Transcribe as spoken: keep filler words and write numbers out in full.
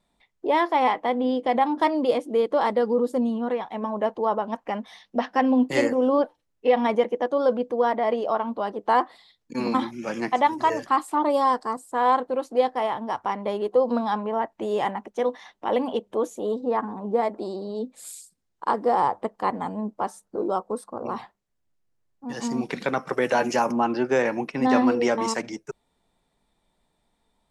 Ya kayak tadi, kadang kan di S D itu ada guru senior yang emang udah tua banget kan. Bahkan mungkin Iya. dulu yang ngajar kita tuh lebih tua dari orang tua kita. Nah, Hmm, banyak sih kadang kan ya. kasar ya, kasar. Terus dia kayak nggak pandai gitu mengambil hati anak kecil. Paling itu sih yang jadi agak tekanan pas dulu aku sekolah. Ya sih Mm-mm. mungkin karena perbedaan zaman juga ya. Mungkin di Nah, zaman dia iya. bisa gitu.